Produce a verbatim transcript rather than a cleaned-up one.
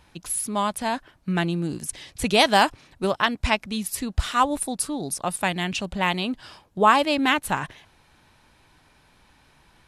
smarter money moves. Together, we'll unpack these two powerful tools of financial planning, why they matter,